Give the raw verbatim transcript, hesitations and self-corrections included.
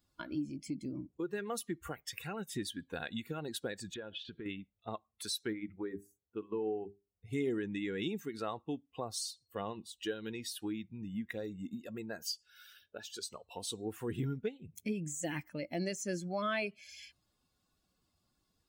not easy to do. Well, there must be practicalities with that. You can't expect a judge to be up to speed with the law here in the U A E, for example, plus France, Germany, Sweden, the U K. I mean, that's that's just not possible for a human being. Exactly. And this is why